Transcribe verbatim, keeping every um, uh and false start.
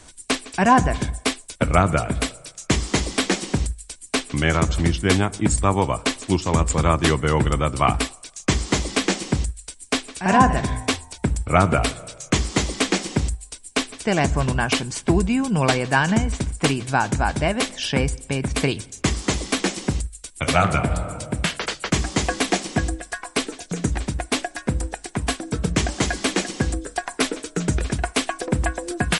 Radar. Radar. Merač mišljenja i stavova slušalaca Radio Beograda dva. Radar. Radar. Telefon u našem studiju nula jedanaest tri dva dva devet šest pet tri. Radar.